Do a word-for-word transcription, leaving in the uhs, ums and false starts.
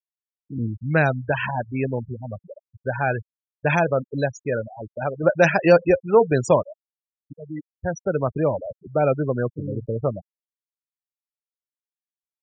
Mm. Men det här, det är någonting annat. Det här, det här var läskigare än allt. Det här, det här, jag, jag, Robin sa det. Vi testade materialet. Bära, du var med också. Mm.